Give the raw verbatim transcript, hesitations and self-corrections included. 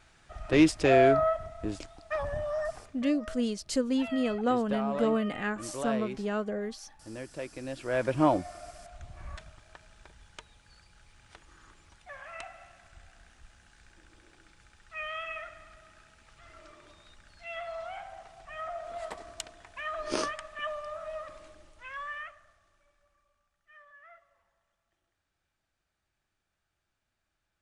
These two is... Do please to leave me alone and go and ask and some of the others. And they're taking this rabbit home.